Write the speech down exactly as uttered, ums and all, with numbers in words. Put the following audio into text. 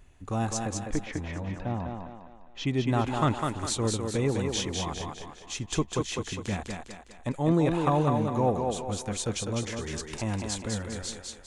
Glass had a picture nail in town. She did not hunt for the sort of veiling she wanted. She took what she could get, and only at Howling Goals was there such a luxury as canned asparagus.